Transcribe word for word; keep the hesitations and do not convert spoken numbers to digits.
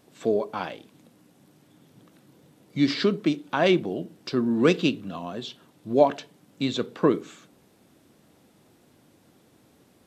four A. You should be able to recognise what is a proof.